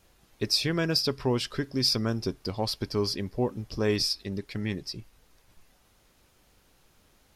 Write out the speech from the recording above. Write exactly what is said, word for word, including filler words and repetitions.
Its humanist approach quickly cemented the hospital's important place in the community.